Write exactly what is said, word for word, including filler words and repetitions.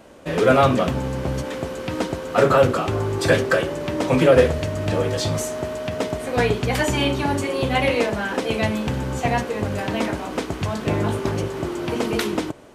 裏ナンバーのアルカアルカ地下いっかいコンピラで上映いたします。すごい優しい気持ちになれるような映画に仕上がっているのではないかと思っておりますので、ぜひぜひ